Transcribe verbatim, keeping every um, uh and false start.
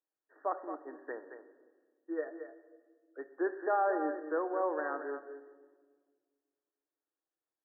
fucking insane. Yeah. Like, this guy is so well-rounded.